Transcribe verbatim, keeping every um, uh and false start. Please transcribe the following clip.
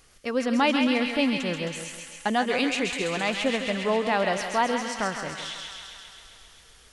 It was a mighty near thing, Jervis. Another inch or two, and I should have been rolled out as flat as a starfish.